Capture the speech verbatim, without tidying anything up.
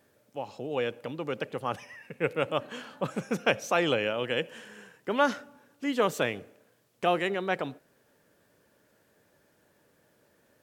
哇！好愛啊，咁都俾佢滴咗翻嚟，真係犀利啊 ！OK， 咁咧呢座城究竟有咩咁？